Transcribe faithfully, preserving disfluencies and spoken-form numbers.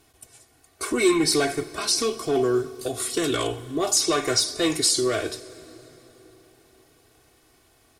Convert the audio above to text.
Cream is like the pastel color of yellow, much like as pink is to red.